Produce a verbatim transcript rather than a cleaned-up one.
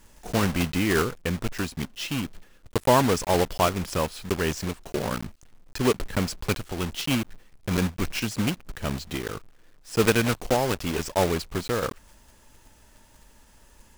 corn be dear and butcher's meat cheap, the farmers all apply themselves to the raising of corn, till it becomes plentiful and cheap, and then butcher's meat becomes dear, so that inequality is always preserved.